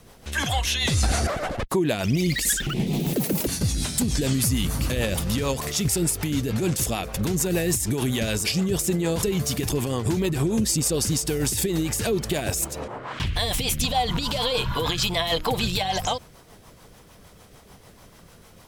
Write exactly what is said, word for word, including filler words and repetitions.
Plus branché. Cola Mix. Toute la musique. Air, Björk, Chicks on Speed, Goldfrapp, Gonzalez, Gorillaz, Junior Senior, Tahiti quatre-vingts, Who Made Who, Sister Sisters, Phoenix, Outcast. Un festival bigarré, original, convivial, en...